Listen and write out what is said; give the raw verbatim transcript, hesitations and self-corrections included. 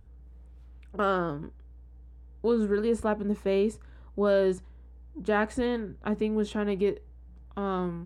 um was really a slap in the face was Jackson, I think, was trying to get um